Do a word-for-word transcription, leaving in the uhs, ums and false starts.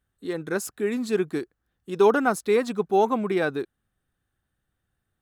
என் dress கிழிஞ்சிருக்கு, இதோட நான் ஸ்டேஜுக்கு போக முடியாது.